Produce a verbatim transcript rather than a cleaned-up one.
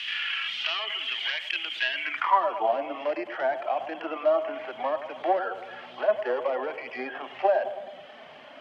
Thousands of wrecked and abandoned cars line the muddy track up into the mountains that mark the border, left there by refugees who fled.